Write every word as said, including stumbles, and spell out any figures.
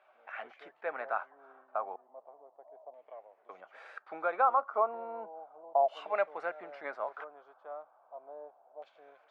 않기 때문이다라고. 붕가리가 아마 그런 어, 화분의 보살핌 중에서